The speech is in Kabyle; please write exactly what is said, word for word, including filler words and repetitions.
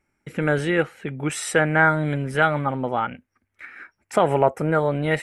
I tmaziɣt deg wussan-a imenza n Remḍan, d tablaḍt-nniḍen i